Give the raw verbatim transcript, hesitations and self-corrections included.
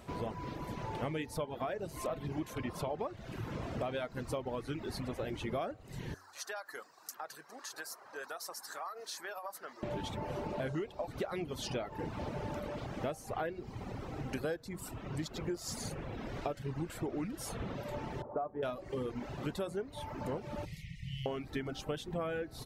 So, dann haben wir die Zauberei, das ist das Attribut für die Zauber. Da wir ja kein Zauberer sind, ist uns das eigentlich egal. Stärke, Attribut, des, das das Tragen schwerer Waffen ermöglicht. Erhöht auch die Angriffsstärke. Das ist ein relativ wichtiges Attribut für uns, da wir ähm, Ritter sind, ne? Und dementsprechend halt